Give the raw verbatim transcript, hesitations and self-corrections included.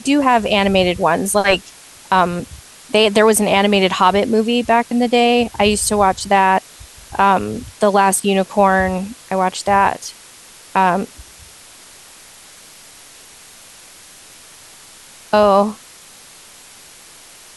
do have animated ones. Like, um, they there was an animated Hobbit movie back in the day. I used to watch that. Um, The Last Unicorn, I watched that. Um, oh,